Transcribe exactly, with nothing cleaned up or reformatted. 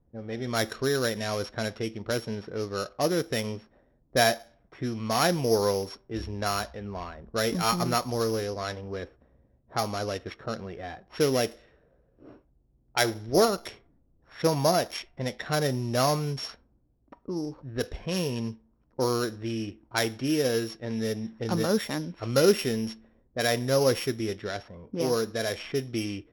You know, maybe my career right now is kind of taking precedence over other things that to my morals is not in line, right? Mm-hmm. I, I'm not morally aligning with how my life is currently at. So like, I work so much and it kind of numbs Ooh. the pain or the ideas and then and emotions. The emotions that I know I should be addressing yeah. or that I should be